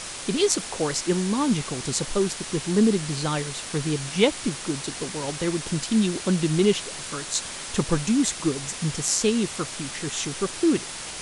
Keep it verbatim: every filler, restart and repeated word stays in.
It is, of course, illogical to suppose that with limited desires for the objective goods of the world, there would continue undiminished efforts to produce goods and to save for future superfluity.